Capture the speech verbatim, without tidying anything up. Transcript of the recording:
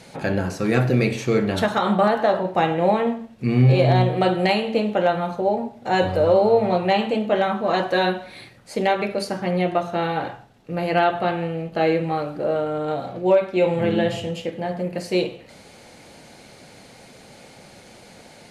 Kana. So, you have to make sure na... Tsaka ang bata ko pa noon. Mm. Eh, uh, mag nineteen pa lang ako. At, oh, oh mag nineteen pa lang ako. At uh, sinabi ko sa kanya, baka mahirapan tayo mag-work uh, yung mm. relationship natin. Kasi